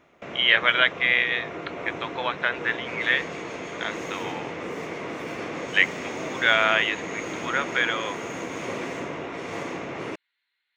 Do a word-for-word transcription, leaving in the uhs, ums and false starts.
Y es verdad que, que toco bastante el inglés, tanto lectura y escritura, pero